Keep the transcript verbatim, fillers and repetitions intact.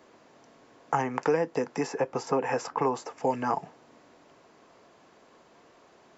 I'm glad that this episode has closed for now.